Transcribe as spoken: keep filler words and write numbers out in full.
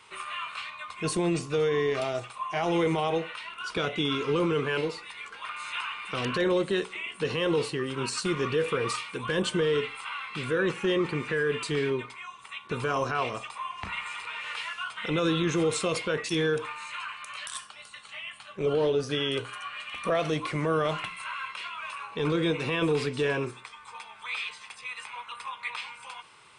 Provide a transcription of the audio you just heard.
This one's the uh, alloy model. It's got the aluminum handles. Um, taking a look at the handles here, you can see the difference. The Benchmade is very thin compared to the Valhalla. Another usual suspect here in the world is the Bradley Kimura. And looking at the handles again,